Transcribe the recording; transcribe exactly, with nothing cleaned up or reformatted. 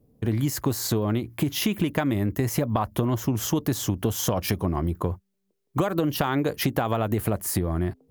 gli scossoni che ciclicamente si abbattono sul suo tessuto socio-economico. Gordon Chang citava la deflazione,